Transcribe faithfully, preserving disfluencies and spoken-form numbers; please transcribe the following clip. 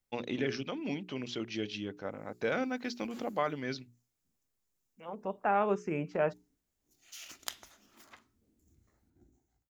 Ele ajuda muito no seu dia a dia, cara. Até na questão do trabalho mesmo. Não, total, assim, a gente acha